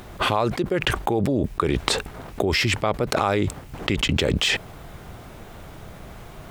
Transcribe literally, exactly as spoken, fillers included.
हालतہِ पٮ۪ٹھ قوبوٗ کٔرِتھ کوٗشِش باپتھ آیہِ ٹِچ جج